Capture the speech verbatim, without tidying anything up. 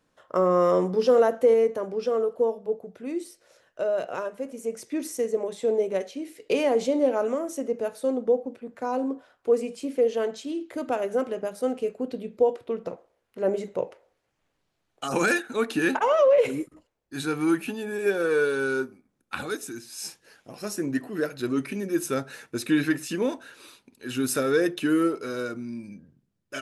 En bougeant la tête, en bougeant le corps beaucoup plus, euh, en fait, ils expulsent ces émotions négatives et euh, généralement, c'est des personnes beaucoup plus calmes, positives et gentilles que, par exemple, les personnes qui écoutent du pop tout le temps, de la musique pop. Ah ouais? Ok. J'avais j'avais aucune idée. euh, Ah ouais, c'est... c'est- alors ça, c'est une découverte. J'avais aucune idée de ça. Parce que effectivement, je savais que euh,